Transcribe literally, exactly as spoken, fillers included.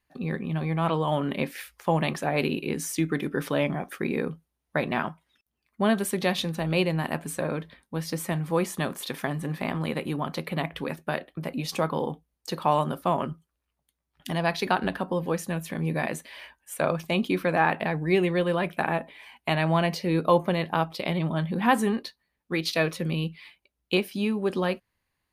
you're, you know, you're not alone if phone anxiety is super duper flaring up for you right now. One of the suggestions I made in that episode was to send voice notes to friends and family that you want to connect with, but that you struggle to call on the phone. And I've actually gotten a couple of voice notes from you guys. So thank you for that. I really, really like that. And I wanted to open it up to anyone who hasn't reached out to me. If you would like